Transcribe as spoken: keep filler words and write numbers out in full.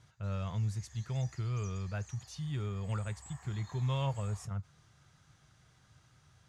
euh, en nous expliquant que euh, bah, tout petit, euh, on leur explique que les Comores, euh, c'est un